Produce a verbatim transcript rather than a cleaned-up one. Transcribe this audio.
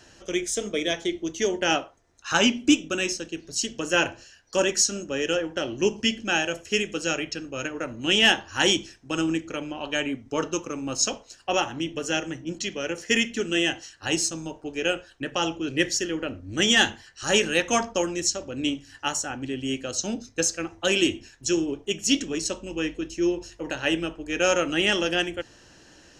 Correction भइराखेको थियो, एउटा हाई पिक बनाइसकेपछि बजार करेक्सन भएर एउटा लो पिकमा आएर फेरि बजार रिटर्न भएर एउटा नयाँ हाई बनाउने क्रममा अगाडि बढ्दो क्रममा छ। अब हामी बजारमा इन्ट्री भएर फेरि त्यो नयाँ हाईसम्म पुगेर नेपालको नेप्सेले एउटा नयाँ हाई रेकर्ड तोड्नेछ भन्ने आशा हामीले लिएका छौँ। त्यसकारण अहिले जो एक्जिट भइसक्नु भएको थियो एउटा हाईमा पुगेर र नयाँ लगानी